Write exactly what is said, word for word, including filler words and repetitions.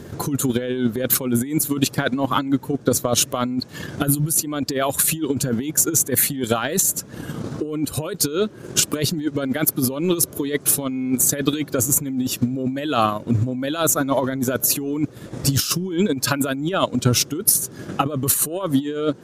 kulturell wertvolle Sehenswürdigkeiten auch angeguckt. Das war spannend. Also du bist jemand, der auch viel unterwegs ist, der viel reist. Und heute sprechen wir über ein ganz besonderes Projekt von Cedric. Das ist nämlich Momella. Und Momella ist eine Organisation, die Schulen in Tansania unterstützt. Aber bevor wir